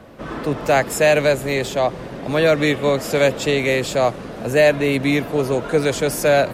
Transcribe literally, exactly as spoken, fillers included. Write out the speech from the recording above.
tudták szervezni, és a, a Magyar Birkózók Szövetsége és a, az erdélyi birkózók közös össze